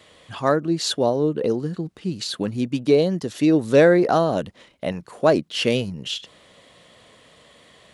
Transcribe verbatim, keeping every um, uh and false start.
hardly swallowed a little piece when he began to feel very odd and quite changed.